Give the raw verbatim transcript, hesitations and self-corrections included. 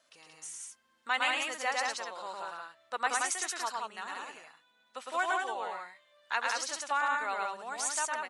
My name is Nadezhda Volkova, but my sisters called me Nadia. Before the war, I was just a farm girl with more stubbornness